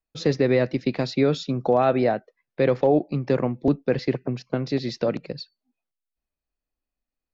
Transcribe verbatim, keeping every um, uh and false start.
procés de beatificació s'incoà aviat, però fou interromput per circumstàncies històriques.